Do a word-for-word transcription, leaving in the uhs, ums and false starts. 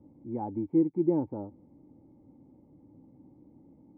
यादीचेर कितें आसा?